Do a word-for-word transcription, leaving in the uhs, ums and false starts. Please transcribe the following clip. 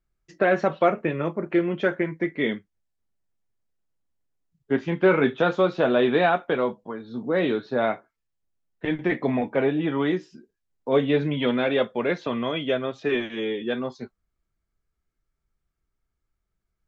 está esa parte, ¿no? Porque hay mucha gente que, que siente rechazo hacia la idea, pero pues, güey, o sea, gente como Kareli Ruiz hoy es millonaria por eso, ¿no? Y ya no se, ya no se